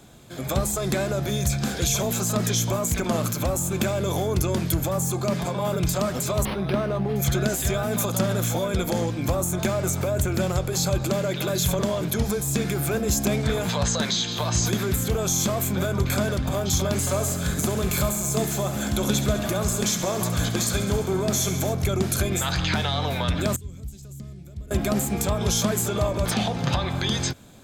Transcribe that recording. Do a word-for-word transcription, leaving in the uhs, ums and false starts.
Was ein geiler Beat, ich hoffe es hat dir Spaß gemacht. Was ne geile Runde und du warst sogar paar Mal im Takt. Was ein geiler Move, du lässt dir einfach deine Freunde voten. Was ein geiles Battle, dann hab ich halt leider gleich verloren. Du willst hier gewinnen, ich denk mir, was ein Spaß. Wie willst du das schaffen, wenn du keine Punchlines hast? So ein krasses Opfer, doch ich bleib ganz entspannt. Ich trink Noble Rush und Wodka, du trinkst, ach keine Ahnung Mann. Ja, so hört sich das an, wenn man den ganzen Tag nur Scheiße labert. Pop-Punk-Beat.